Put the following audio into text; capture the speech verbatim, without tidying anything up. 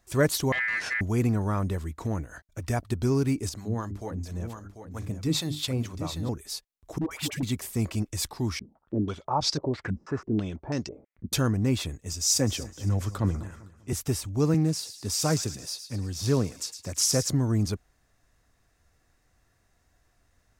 Threats to our waiting around every corner. Adaptability is more important than ever. When conditions change without notice, quick strategic thinking is crucial. And with obstacles consistently impending, determination is essential in overcoming them. It's this willingness, decisiveness, and resilience that sets Marines apart.